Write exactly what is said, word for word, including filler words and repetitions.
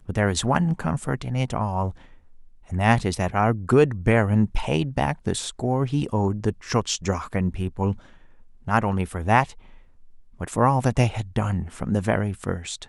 But there is one comfort in it all, and that is that our good Baron paid back the score he owed the Trutz-Drachen people, not only for that, but for all that they had done from the very first.